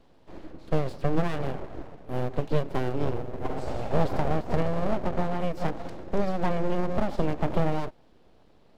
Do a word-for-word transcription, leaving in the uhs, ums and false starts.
То есть убрали э, какие-то ну, острые моменты, как говорится, и задали мне вопросы, на которые